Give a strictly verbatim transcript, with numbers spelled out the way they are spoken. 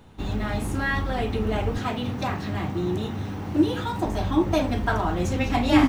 nice มากเลยดูแลลูกค้าดีทุกอย่างขนาดนี้นี่วันนี้ห้องสงสัยห้องเต็มกันตลอดเลยใช่ไหมคะเนี่ย